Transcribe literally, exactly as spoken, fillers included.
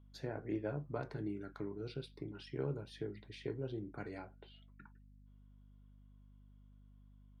En la seva vida va tenir la calorosa estimació dels seus deixebles imperials.